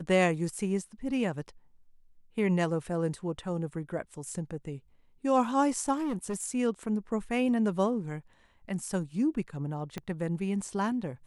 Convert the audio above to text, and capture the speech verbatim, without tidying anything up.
There, you see, is the pity of it." Here Nello fell into a tone of regretful sympathy. "Your high science is sealed from the profane and the vulgar, and so you become an object of envy and slander.